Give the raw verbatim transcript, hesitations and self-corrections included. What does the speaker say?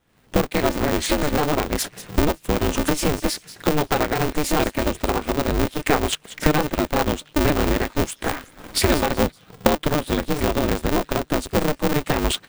porque las revisiones laborales no fueron suficientes como para garantizar que los trabajadores mexicanos serán tratados de manera justa. Sin embargo, otros legisladores demócratas y republicanos